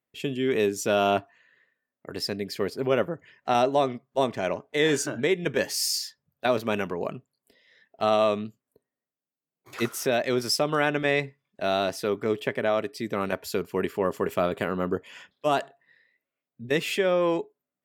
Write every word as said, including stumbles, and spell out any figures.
Shinju is uh, our descending source, whatever. Uh, long long title is Made in Abyss. That was my number one. Um, it's uh, it was a summer anime, uh, so go check it out. It's either on episode forty-four or forty-five. I can't remember, but this show